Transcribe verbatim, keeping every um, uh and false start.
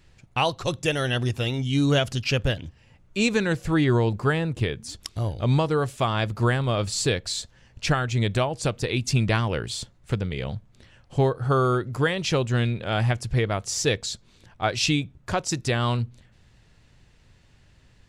I'll cook dinner and everything. You have to chip in. Even her three-year-old grandkids. Oh. A mother of five, grandma of six, charging adults up to eighteen dollars for the meal. Her, her grandchildren uh, have to pay about six. Uh, she cuts it down